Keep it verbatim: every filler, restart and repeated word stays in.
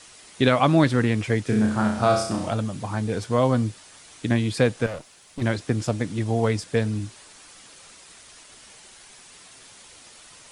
you know, I'm always really intrigued in the kind of personal element behind it as well. And, you know, you said that, you know, it's been something you've always been